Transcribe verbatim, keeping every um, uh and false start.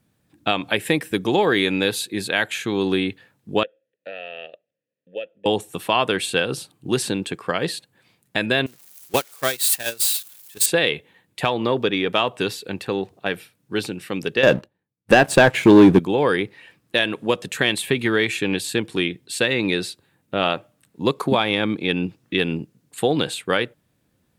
Um, I think the glory in this is actually what uh, what both the Father says, listen to Christ, and then what Christ has to say, tell nobody about this until I've risen from the dead. That's actually the glory. And what the Transfiguration is simply saying is, uh, look who I am in in fullness, right?